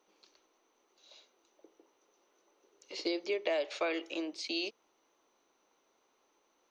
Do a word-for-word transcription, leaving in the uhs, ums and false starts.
Save the attached file in C.